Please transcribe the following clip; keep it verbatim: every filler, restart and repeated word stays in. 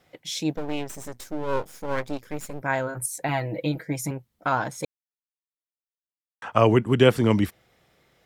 she believes is a tool for decreasing violence and increasing uh, safety. Uh, we're, we're definitely going to be